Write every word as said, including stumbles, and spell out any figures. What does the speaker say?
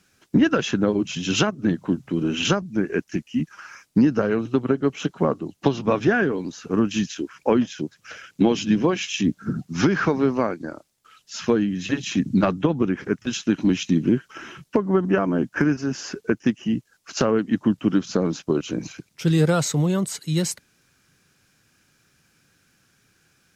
Nie da się nauczyć żadnej kultury, żadnej etyki, nie dając dobrego przykładu. Pozbawiając rodziców, ojców możliwości wychowywania swoich dzieci na dobrych, etycznych myśliwych, pogłębiamy kryzys etyki w całym i kultury w całym społeczeństwie. Czyli reasumując, jest